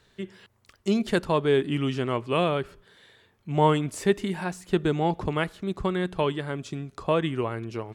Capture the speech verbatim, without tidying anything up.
این کتاب Illusion of Life مایندستی هست که به ما کمک میکنه تا یه همچین کاری رو انجام